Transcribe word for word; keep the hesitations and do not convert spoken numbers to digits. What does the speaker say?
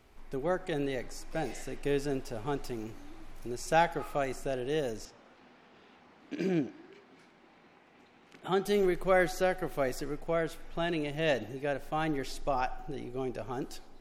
The work and the expense that goes into hunting and the sacrifice that it is. Hunting requires sacrifice. It requires planning ahead. You got to find your spot that you're going to hunt.